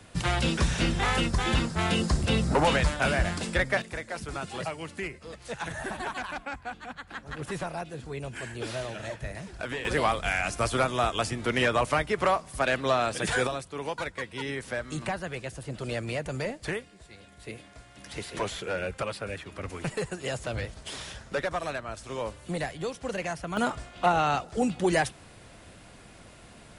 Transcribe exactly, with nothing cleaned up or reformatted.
Un moment, a veure, crec que, crec que ha sonat... Les... Agustí. Agustí Serrat avui no em pot ni veure del dret, eh? En fi, és igual, eh, està sonant la, la sintonia del Franqui, però farem la secció de l'Esturgó perquè aquí fem... I casa bé aquesta sintonia amb mi, eh, també? Sí? Sí, sí. Sí, sí. Pues eh, te la cedeixo per avui. Ja està bé. De què parlarem, Esturgó? Mira, jo us portaré cada setmana uh, un pollastre